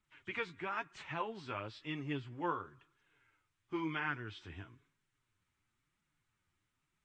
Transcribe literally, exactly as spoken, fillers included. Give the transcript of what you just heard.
Because God tells us in his word who matters to him.